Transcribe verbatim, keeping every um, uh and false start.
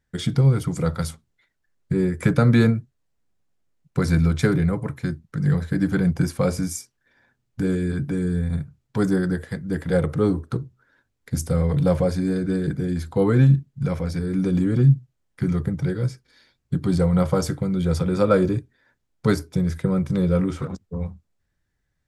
éxito o de su fracaso. Eh, que también, pues es lo chévere, ¿no? Porque pues, digamos que hay diferentes fases de, de, pues de, de ge- de crear producto, que está la fase de, de- de discovery, la fase del delivery, que es lo que entregas, y pues ya una fase cuando ya sales al aire, pues tienes que mantener al usuario